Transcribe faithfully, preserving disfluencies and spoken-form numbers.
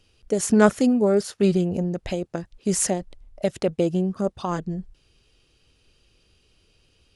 "There's nothing worth reading in the paper," he said, after begging her pardon.